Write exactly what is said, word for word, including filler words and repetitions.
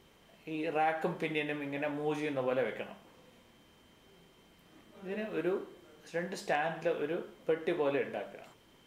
ഈ റാക്കും പിന്നിയനും ഇങ്ങനെ മൂവ് ചെയ്യുന്ന പോലെ വെക്കണം. ഇതിന് ഒരു രണ്ട് സ്റ്റാൻഡിൽ ഒരു പെട്ടി പോലെ ഉണ്ടാക്കുക.